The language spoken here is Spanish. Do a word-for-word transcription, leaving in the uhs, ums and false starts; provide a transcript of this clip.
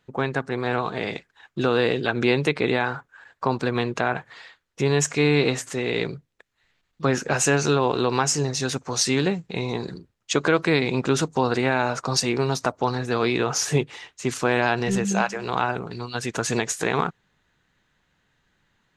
en cuenta primero eh, lo del ambiente, quería complementar. Tienes que, este, pues, hacerlo lo más silencioso posible. Eh, yo creo que incluso podrías conseguir unos tapones de oídos si, si fuera Ujú. necesario, ¿no? Algo en una situación extrema.